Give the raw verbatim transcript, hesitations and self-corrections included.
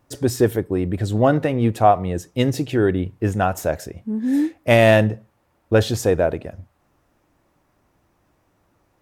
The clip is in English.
specifically because one thing you taught me is insecurity is not sexy. Mm-hmm. And let's just say that again.